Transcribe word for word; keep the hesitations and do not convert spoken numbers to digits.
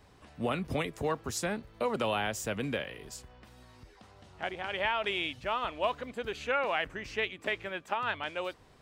one point four percent over the last seven days. Howdy, howdy, howdy. John, welcome to the show. I appreciate you taking the time. I know it